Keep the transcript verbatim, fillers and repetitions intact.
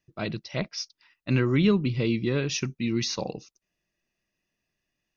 by the text and a real behavior should be resolved.